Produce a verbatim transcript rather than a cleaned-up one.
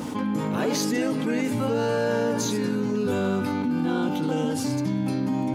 I still prefer to love, not lust.